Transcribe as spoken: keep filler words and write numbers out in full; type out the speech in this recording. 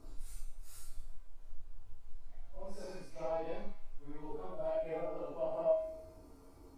Once it's dried in, we will come back, give it a little buff up,